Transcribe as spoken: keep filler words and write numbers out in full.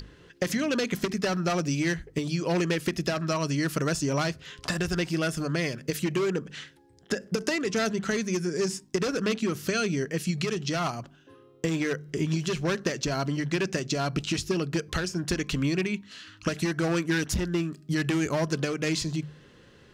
If you're only making fifty thousand dollars a year and you only make fifty thousand dollars a year for the rest of your life, that doesn't make you less of a man. If you're doing the, the, the thing that drives me crazy is, is it doesn't make you a failure if you get a job and you're and you just work that job and you're good at that job, but you're still a good person to the community. Like you're going, you're attending, you're doing all the donations you